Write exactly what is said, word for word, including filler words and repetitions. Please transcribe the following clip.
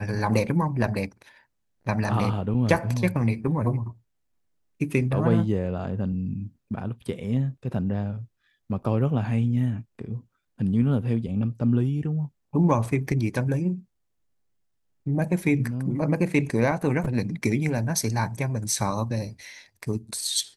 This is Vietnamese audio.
làm đẹp đúng không, làm đẹp, làm làm đẹp, Ờ đúng rồi, chắc đúng rồi. chắc làm đẹp, đúng rồi đúng rồi. Cái phim Bà đó đó. quay về lại thành bà lúc trẻ á, cái thành ra mà coi rất là hay nha, kiểu hình như nó là theo dạng năm tâm lý đúng không? Đúng rồi, phim kinh dị tâm lý. Mấy cái phim, Nó mấy, mấy cái phim kiểu đó tôi rất là lĩnh, kiểu như là nó sẽ làm cho mình sợ về kiểu